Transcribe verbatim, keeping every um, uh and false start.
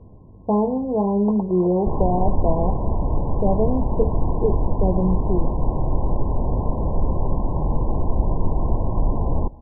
five one zero four four seven six eight seven two.